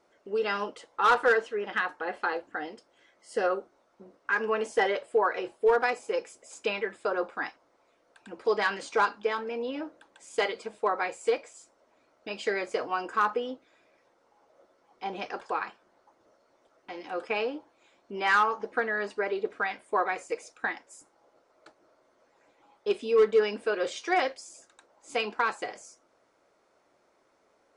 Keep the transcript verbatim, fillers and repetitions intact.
we don't offer a three and a half by five print, so I'm going to set it for a four by six standard photo print. I'll pull down this drop down menu, set it to four by six, make sure it's at one copy, and hit apply. And okay, now the printer is ready to print four by six prints. If you were doing photo strips, same process.